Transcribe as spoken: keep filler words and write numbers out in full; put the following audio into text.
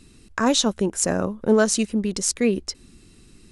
I shall think so, unless you can be discreet.